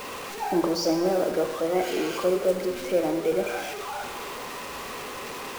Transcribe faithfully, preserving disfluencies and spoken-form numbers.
inguzanyo bagakora ibikorwa by'iterambere